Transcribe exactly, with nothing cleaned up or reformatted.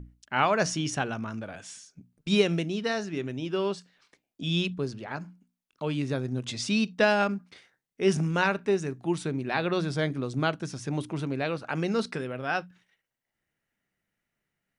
Ahora sí, salamandras. Bienvenidas, bienvenidos. Y pues ya, hoy es ya de nochecita. Es martes del curso de milagros. Ya saben que los martes hacemos curso de milagros, a menos que de verdad